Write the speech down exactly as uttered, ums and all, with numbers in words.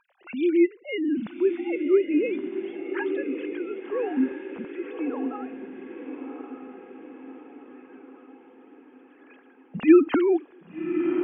Here it is with Henry the Eighth, ascent to the throne in fifteen oh nine. You two